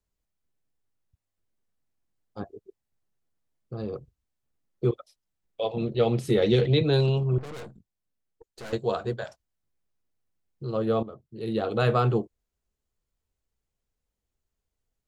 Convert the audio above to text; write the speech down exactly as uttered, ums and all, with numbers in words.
ใช่ใช่แบบคือแบบยอมยอมเสียเยอะนิดนึงมันก็แบบใจกว่าที่แบบเรายอมแบบอยากได้บ้านถูก